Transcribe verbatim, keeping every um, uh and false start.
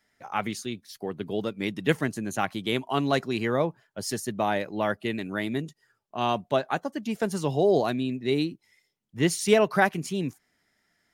obviously scored the goal that made the difference in this hockey game. Unlikely hero, assisted by Larkin and Raymond. Uh, but I thought the defense as a whole, I mean, they, this Seattle Kraken team